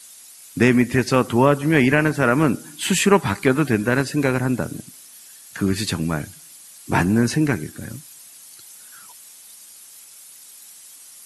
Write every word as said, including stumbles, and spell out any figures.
내 밑에서 도와주며 일하는 사람은 수시로 바뀌어도 된다는 생각을 한다면 그것이 정말 맞는 생각일까요?